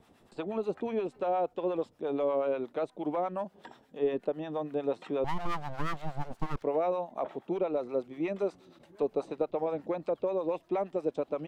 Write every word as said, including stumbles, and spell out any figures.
Según los estudios está todo los, lo, el casco urbano, eh, también donde las ciudadanas han aprobado a futuro las, las viviendas, todo, se está tomado en cuenta todo, dos plantas de tratamiento.